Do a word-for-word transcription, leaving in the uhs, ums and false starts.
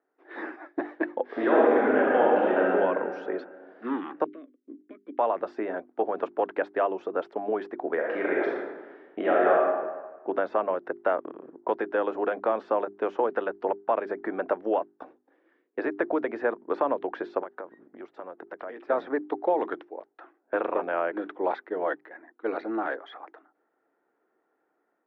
Joo, onnellinen nuoruus siis. Mm. Tota, pakko palata siihen, kun puhuin tuossa podcastin alussa tästä sun muistikuvia kirjassa. Ja, ja kuten sanoit, että kotiteollisuuden kanssa olette jo soitelleet tuolla parisenkymmentä vuotta. Ja sitten kuitenkin siellä sanotuksissa, vaikka just sanoit, että kaikki... Itse asiassa vittu kolmekymmentä vuotta. Herranen aika. Nyt kun laski oikein, niin kyllä se näin on saatana.